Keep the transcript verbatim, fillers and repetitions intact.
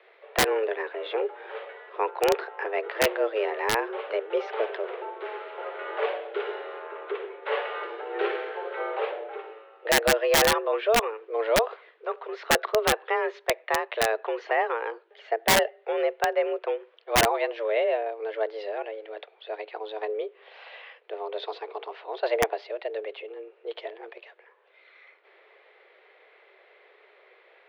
talent de la région, rencontre avec Grégory Allard des Biscottos. Grégory Allard, bonjour. Bonjour. Donc on se retrouve après un spectacle concert hein, qui s'appelle On n'est pas des moutons. Voilà, on vient de jouer, euh, on a joué à dix heures, là il doit être onze heures quinze, onze heures trente, devant deux cent cinquante enfants. Ça s'est bien passé, aux Têtes de Béthune, nickel, impeccable.